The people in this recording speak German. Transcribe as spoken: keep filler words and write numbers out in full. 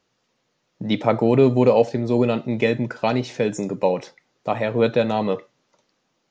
Die Pagode wurde auf dem sogenannten Gelben Kranichfelsen gebaut, daher rührt der Name.